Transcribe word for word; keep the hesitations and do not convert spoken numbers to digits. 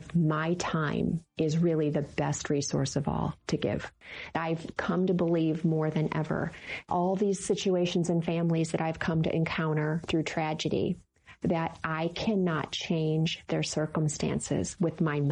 my time is really the best resource of all to give. I've come to believe more than ever, all these situations and families that I've come to encounter through tragedy, that I cannot change their circumstances with my